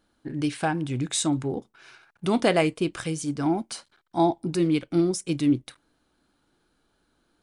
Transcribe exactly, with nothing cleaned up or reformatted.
des femmes du Luxembourg, dont elle a été présidente en deux mille onze et deux mille douze.